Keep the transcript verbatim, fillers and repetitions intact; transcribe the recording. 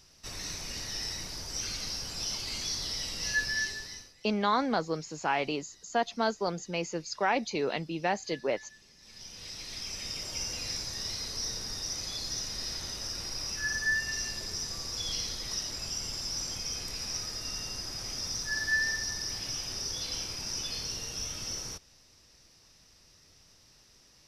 In non-Muslim societies, such Muslims may subscribe to and be vested with